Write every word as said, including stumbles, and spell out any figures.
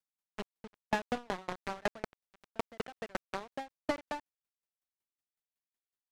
está como ahora cerca, pero no tan cerca.